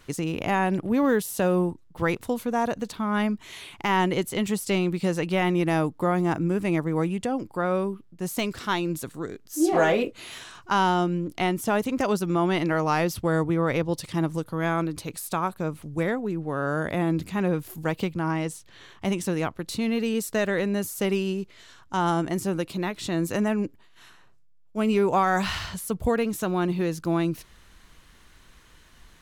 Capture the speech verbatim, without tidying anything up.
crazy. And we were so grateful for that at the time. And it's interesting because, again, you know, growing up, moving everywhere, you don't grow the same kinds of roots, yeah. right? Um, and so I think that was a moment in our lives where we were able to kind of look around and take stock of where we were and kind of recognize, I think, some of the opportunities that are in this city um, and some of the connections. And then when you are supporting someone who is going through